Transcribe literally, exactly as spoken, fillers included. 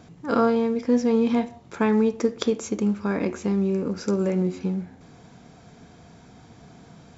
oh ya, because when you have primary two kids sitting for exam you also learn with him.